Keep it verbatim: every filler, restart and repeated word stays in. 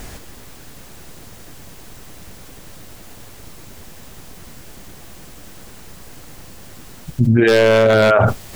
Der